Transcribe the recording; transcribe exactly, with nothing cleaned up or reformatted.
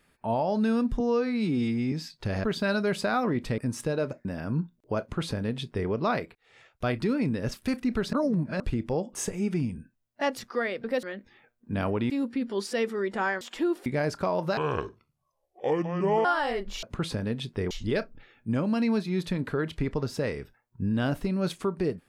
all new employees to have percent of their salary taken instead of them what percentage they would like. By doing this, fifty percent of people saving. That's great because now what do you do people save for retirement? Two you guys call that uh, a nudge percentage they yep. No money was used to encourage people to save. Nothing was forbidden.